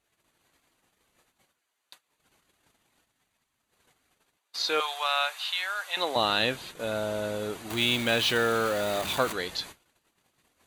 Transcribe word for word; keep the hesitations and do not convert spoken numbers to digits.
So uh, here in Alive, uh, we measure uh, heart rate.